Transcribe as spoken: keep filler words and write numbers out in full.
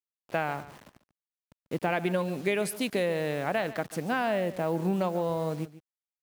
Eta, eta binon geroztik, ara, elkartzen ga, eta urrunago